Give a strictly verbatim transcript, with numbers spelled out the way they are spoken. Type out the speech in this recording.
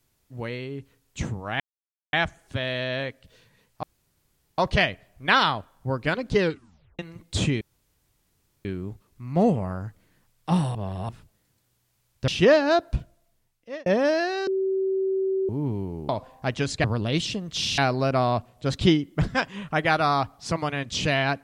way traffic. Okay, now we're going to get into more of the ship. Is Ooh. Oh, I just got a relationship. A little, just keep. I got uh, someone in chat.